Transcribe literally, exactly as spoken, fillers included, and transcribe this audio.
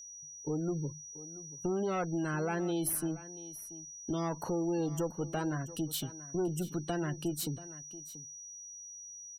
onugbu nri ọdịnala na-esi n'ọkụ wee jupụta na kichin wee jupụta na kichin